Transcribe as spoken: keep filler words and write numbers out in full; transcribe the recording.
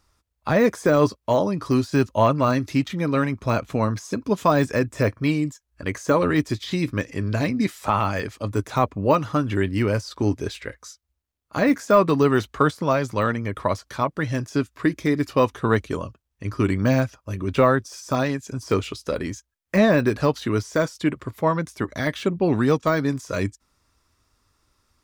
iXL's all-inclusive online teaching and learning platform simplifies EdTech needs and accelerates achievement in ninety-five of the top one hundred U S school districts. iXL delivers personalized learning across a comprehensive pre-K through twelve curriculum, including math, language arts, science, and social studies, and it helps you assess student performance through actionable real-time insights